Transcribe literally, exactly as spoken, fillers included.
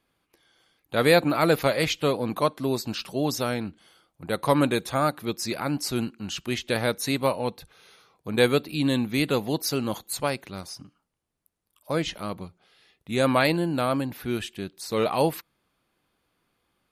Da werden alle Verächter und Gottlosen Stroh sein, und der kommende Tag wird sie anzünden, spricht der Herr Zebaoth, und er wird ihnen weder Wurzel noch Zweig lassen. Euch aber, die ihr meinen Namen fürchtet, soll auf